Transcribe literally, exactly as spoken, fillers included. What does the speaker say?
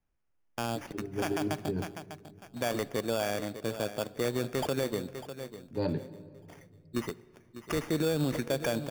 Ah, qué delicia. Dale, te lo voy a dar, empezar partida, yo empiezo leyendo. Dale. Dice, ¿qué estilo de música canta?